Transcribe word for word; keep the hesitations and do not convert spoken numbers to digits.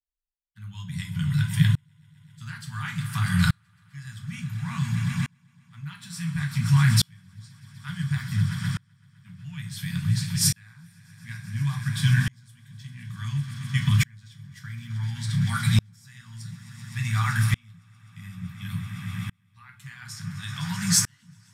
and a well-behaved member of that family. So that's where I get fired up. Because as we grow, I'm not just impacting clients' families, I'm impacting employees' families, staff. We got new opportunities as we continue to grow. People transition from training roles to marketing and sales and videography and, you know, podcasts and all these things.